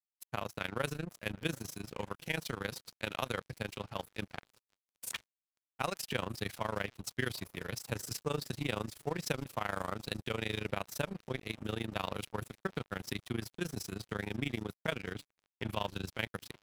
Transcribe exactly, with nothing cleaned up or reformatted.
Palestine residents and businesses over cancer risks and other potential health impacts. Alex Jones, a far-right conspiracy theorist, has disclosed that he owns forty-seven firearms and donated about seven point eight million dollars worth of cryptocurrency to his businesses during a meeting with creditors involved in his bankruptcy.